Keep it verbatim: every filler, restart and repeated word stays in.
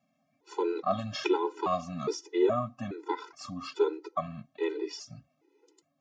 Von allen Schlafphasen ist er dem Wachzustand am ähnlichsten.